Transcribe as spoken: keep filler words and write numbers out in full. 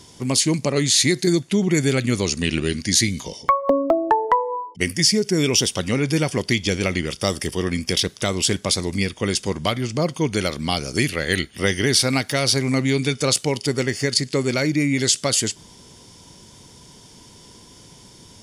Información para hoy siete de octubre del año dos mil veinticinco. veintisiete de los españoles de la Flotilla de la Libertad que fueron interceptados el pasado miércoles por varios barcos de la Armada de Israel regresan a casa en un avión del transporte del Ejército del Aire y el Espacio